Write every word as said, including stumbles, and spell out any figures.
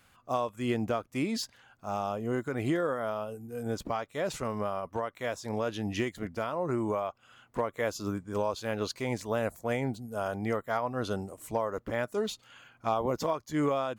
of the inductees. Uh, you're going to hear uh, in this podcast from uh, broadcasting legend Jakes McDonald, who uh, broadcasts the, the Los Angeles Kings, Atlanta Flames, uh, New York Islanders, and Florida Panthers. Uh, we're going to talk to uh,